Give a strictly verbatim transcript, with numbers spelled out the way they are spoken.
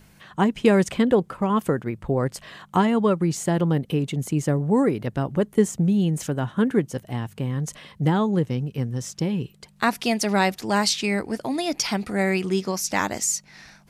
I P R's Kendall Crawford reports Iowa resettlement agencies are worried about what this means for the hundreds of Afghans now living in the state. Afghans arrived last year with only a temporary legal status.